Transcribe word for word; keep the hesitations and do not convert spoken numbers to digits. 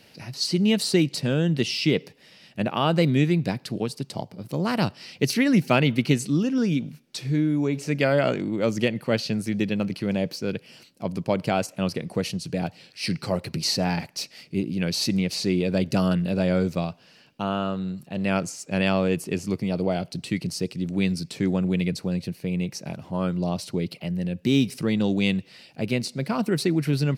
have Sydney F C turned the ship? And are they moving back towards the top of the ladder? It's really funny because literally two weeks ago, I was getting questions. We did another Q and A episode of the podcast, and I was getting questions about, should Corica be sacked? You know, Sydney F C, are they done? Are they over? Um, and now it's and now it's, it's looking the other way after two consecutive wins, a two one win against Wellington Phoenix at home last week, and then a big three nil win against Macarthur F C, which was an